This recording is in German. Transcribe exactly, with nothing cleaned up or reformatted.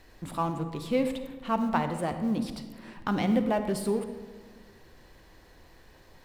Frauen wirklich hilft, haben beide Seiten nicht. Am Ende bleibt es so,